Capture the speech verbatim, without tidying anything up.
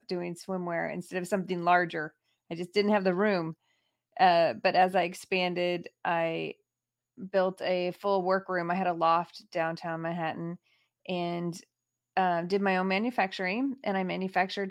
doing swimwear instead of something larger. I just didn't have the room. Uh, but as I expanded, I built a full workroom. I had a loft downtown Manhattan and uh, did my own manufacturing. And I manufactured